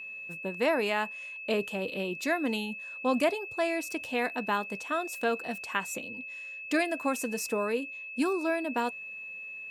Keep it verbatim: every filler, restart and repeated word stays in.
of Bavaria, aka Germany, while getting players to care about the townsfolk of Tassing. During the course of the story, you'll learn about